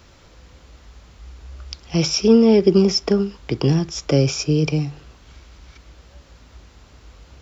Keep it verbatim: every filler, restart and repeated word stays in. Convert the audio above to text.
осиное гнездо пятнадцатая серия